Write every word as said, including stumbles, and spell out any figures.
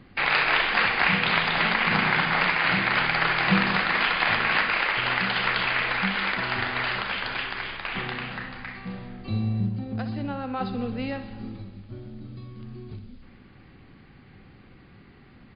Hace nada más unos días